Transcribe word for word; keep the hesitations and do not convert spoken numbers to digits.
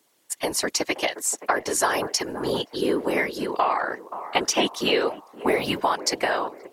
and certificates are designed to meet you where you are and take you where you want to go.